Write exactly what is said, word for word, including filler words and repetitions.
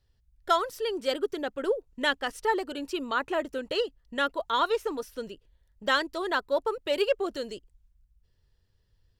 Counselling జరుగుతున్నప్పుడు నా కష్టాల గురించి మాట్లాడుతుంటే నాకు ఆవేశం వస్తుంది, దాంతో నా కోపం పెరిగిపోతుంది.